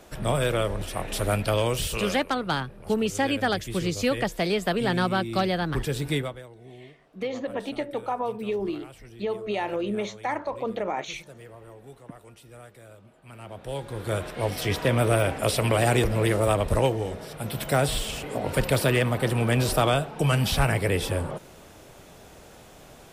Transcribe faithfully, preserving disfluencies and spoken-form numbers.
No, era un setanta-dos... Josep Albà, comissari de l'exposició Castellers de Vilanova, Colla de Mar. Potser sí que hi va haver algú... Des de petita tocava el violí i el piano, i més tard el contrabaix. També va haver algú que va considerar que manava poc o que el sistema d'assembleari no li agradava prou. En tot cas, el fet Casteller en aquells moments estava començant a créixer.